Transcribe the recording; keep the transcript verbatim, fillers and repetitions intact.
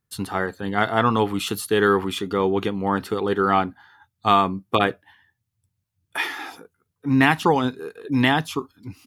this entire thing. I, I don't know if we should stay there or if we should go. We'll get more into it later on. Um, but natural, natural,